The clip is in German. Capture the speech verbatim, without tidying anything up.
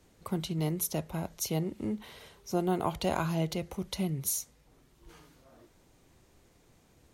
Kontinenz der Patienten, sondern auch der Erhalt der Potenz.